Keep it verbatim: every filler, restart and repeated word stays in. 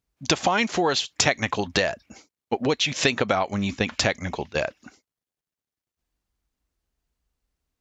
define for us technical debt. What you think about when you think technical debt?